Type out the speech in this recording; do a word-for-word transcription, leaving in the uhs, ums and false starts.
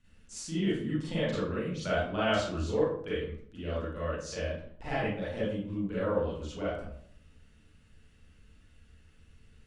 See if you can't arrange that last resort thing, the other guard said, patting the heavy blue barrel of his weapon.